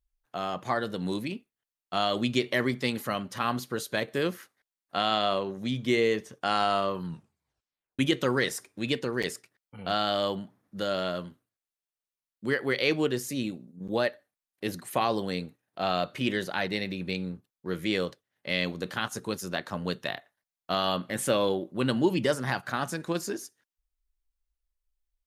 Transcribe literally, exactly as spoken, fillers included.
uh, part of the movie. Uh, we get everything from Tom's perspective. Uh, we get um, we get the risk. We get the risk. Mm-hmm. Um, the we're we're able to see what is following uh, Peter's identity being revealed and the consequences that come with that. Um, and so when the movie doesn't have consequences,